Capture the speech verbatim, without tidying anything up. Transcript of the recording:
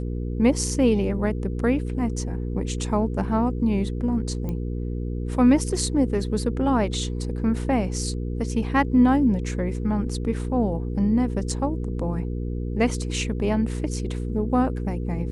Miss Celia read the brief letter which told the hard news bluntly, for Mister Smithers was obliged to confess that he had known the truth months before and never told the boy, lest he should be unfitted for the work they gave